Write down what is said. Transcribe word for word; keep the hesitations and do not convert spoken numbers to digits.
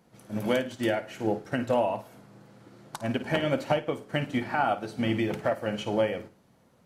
and wedge the actual print off. And depending on the type of print you have, this may be the preferential way of